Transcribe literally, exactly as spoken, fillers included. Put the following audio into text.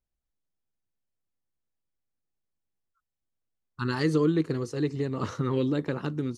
انا عايز اقول لك، انا بسالك ليه، انا انا والله كان حد من